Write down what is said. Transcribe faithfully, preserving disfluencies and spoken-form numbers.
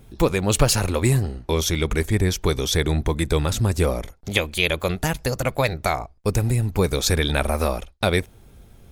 Podemos pasarlo bien. O si lo prefieres, puedo ser un poquito más mayor. Yo quiero contarte otro cuento. O también puedo ser el narrador. A veces...